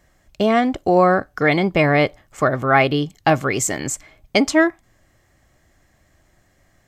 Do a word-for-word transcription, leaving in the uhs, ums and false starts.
and or grin and bear it for a variety of reasons. Enter